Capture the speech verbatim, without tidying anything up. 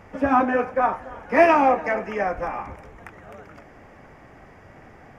हमें उसका घेराव कर दिया था।